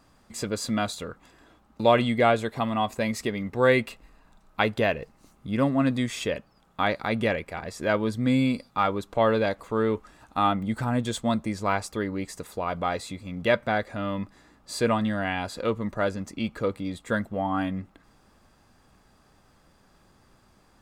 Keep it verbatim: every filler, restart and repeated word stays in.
weeks of a semester. A lot of you guys are coming off Thanksgiving break. I get it. You don't want to do shit. I, I get it, guys. That was me. I was part of that crew. Um, you kind of just want these last three weeks to fly by so you can get back home, sit on your ass, open presents, eat cookies, drink wine.